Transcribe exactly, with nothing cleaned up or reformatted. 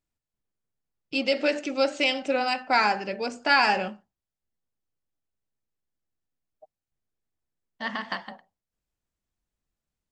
E depois que você entrou na quadra, gostaram?